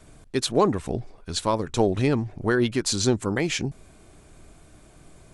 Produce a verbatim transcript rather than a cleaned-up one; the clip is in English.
It's wonderful, his father told him, where he gets his information.